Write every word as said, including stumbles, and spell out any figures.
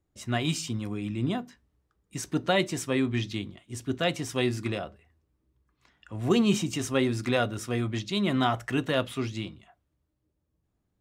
на истине вы или нет, испытайте свои убеждения, испытайте свои взгляды. Вынесите свои взгляды, свои убеждения на открытое обсуждение.